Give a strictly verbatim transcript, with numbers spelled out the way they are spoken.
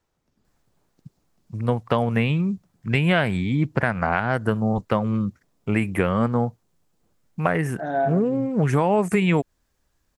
não estão nem, nem aí para nada, não estão ligando. Mas É, um jovem